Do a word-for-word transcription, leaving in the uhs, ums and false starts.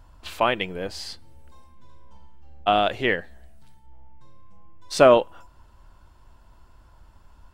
finding this. Uh, here. So